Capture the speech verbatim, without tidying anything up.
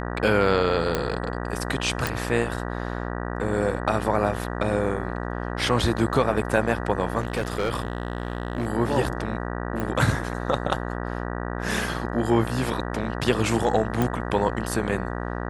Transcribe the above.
Euh, est-ce que tu préfères euh, avoir la euh, changer de corps avec ta mère pendant vingt-quatre heures ou revivre Wow. ton ou, ou revivre ton pire jour en boucle pendant une semaine?